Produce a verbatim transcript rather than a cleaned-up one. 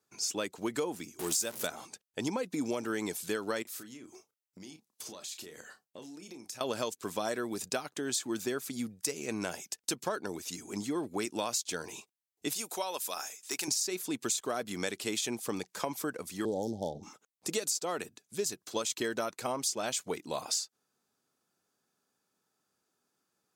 like Wegovy or Zepbound, and you might be wondering if they're right for you. Meet PlushCare, a leading telehealth provider with doctors who are there for you day and night to partner with you in your weight loss journey. If you qualify, they can safely prescribe you medication from the comfort of your own home. To get started, visit plushcare.com slash weight loss.